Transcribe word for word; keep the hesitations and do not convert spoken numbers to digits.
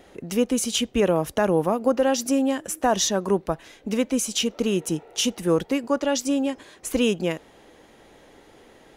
две тысячи первого-второго года рождения, старшая группа две тысячи третий-четвёртый год рождения, средняя